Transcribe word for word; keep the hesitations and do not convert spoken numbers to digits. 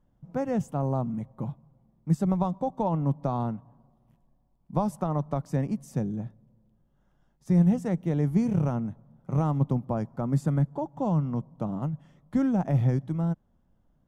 pedestallammikko, missä me vaan kokoonnutaan vastaanottaakseen itselle. Siihen Hesekielin virran Raamatun paikkaan, missä me kokoonnutaan kyllä eheytymään